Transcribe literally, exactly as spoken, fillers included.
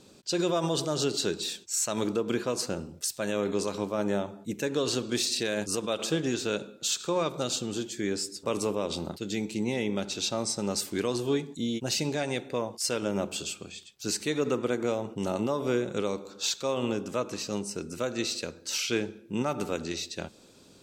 Czego Wam można życzyć? Z samych dobrych ocen, wspaniałego zachowania i tego, żebyście zobaczyli, że szkoła w naszym życiu jest bardzo ważna. To dzięki niej macie szansę na swój rozwój i na sięganie po cele na przyszłość. Wszystkiego dobrego na nowy rok szkolny dwa tysiące dwudziesty trzeci na dwadzieścia.